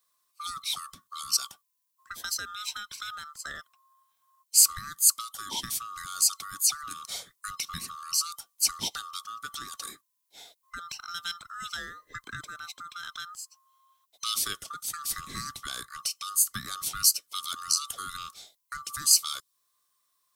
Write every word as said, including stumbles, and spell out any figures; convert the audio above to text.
Lautschritt Musik. Professor Michael Clemens sagt, Smart Speaker schaffen neue Situationen und machen Musik zum ständigen Begleiter. Und Levent Uiger hat etwa eine Studie ergänzt, die Verknüpfung von Hardware und Dienst beeinflusst, wie wir Musik hören und was wir